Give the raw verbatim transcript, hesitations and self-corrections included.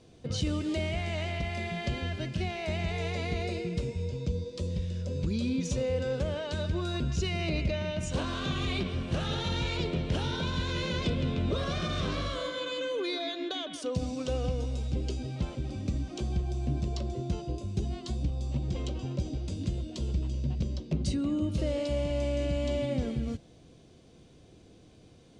But you never came. We said love would take us high, high, high. Whoa, we end up so low. Too fair.